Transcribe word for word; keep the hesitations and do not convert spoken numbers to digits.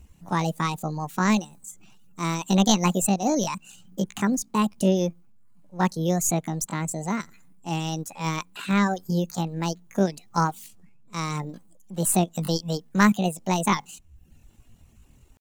qualify for more finance. Uh, and again, like you said earlier, it comes back to what your circumstances are and uh, how you can make good of um, the, the, the market as it plays out.